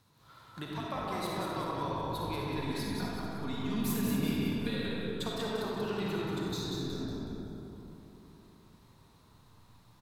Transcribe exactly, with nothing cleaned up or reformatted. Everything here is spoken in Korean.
우리 팟빵 게시판 한번 소개해드리겠습니다. 우리 윤스님이 네. 첫째부터 꾸준히 들어주셨습니다.